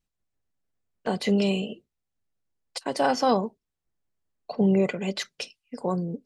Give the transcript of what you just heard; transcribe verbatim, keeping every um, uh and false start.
나중에 찾아서 공유를 해줄게. 이건